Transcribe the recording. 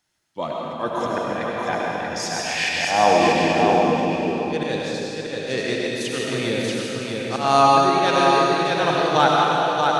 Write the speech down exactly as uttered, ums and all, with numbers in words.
But our quarterback shall. It is. It is. It, it, it certainly is. Certainly is. Uh, you got a, you got a whole lot.